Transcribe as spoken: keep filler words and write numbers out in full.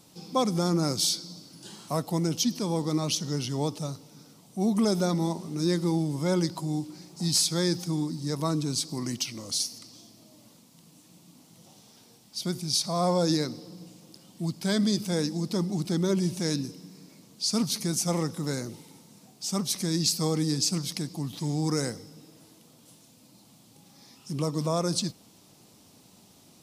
bar danas, ako ne čitavoga našega života, ugledamo na njegovu veliku i svetu evanđelsku ličnost. Sveti Sava je utemitelj, utemeljitelj srpske crkve, srpske istorije i srpske kulture. I blagodareći